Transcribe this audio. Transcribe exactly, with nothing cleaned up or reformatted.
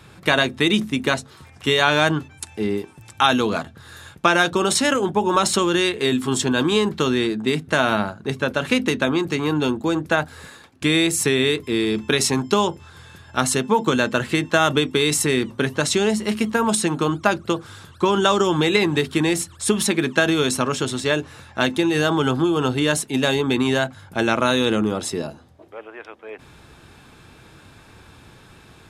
características que hagan eh, al hogar. Para conocer un poco más sobre el funcionamiento de, de, esta, de esta tarjeta y también teniendo en cuenta que se eh, presentó hace poco la tarjeta B P S Prestaciones, es que estamos en contacto con Lauro Meléndez, quien es subsecretario de Desarrollo Social, a quien le damos los muy buenos días y la bienvenida a la radio de la universidad.